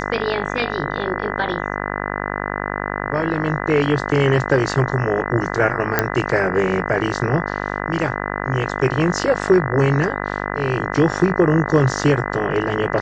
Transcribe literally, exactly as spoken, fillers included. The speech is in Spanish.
experiencia allí en, en París? Probablemente ellos tienen esta visión como ultra romántica de París, ¿no? Mira, mi experiencia fue buena. Eh, yo fui por un concierto el año pasado.